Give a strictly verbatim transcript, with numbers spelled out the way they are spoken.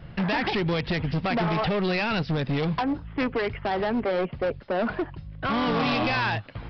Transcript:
Backstreet Boy tickets, if I no, can be totally honest with you. I'm super excited. I'm very sick, though. Oh, what do you got?